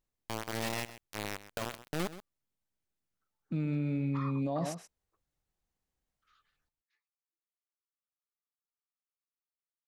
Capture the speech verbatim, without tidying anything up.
Mm, nossa.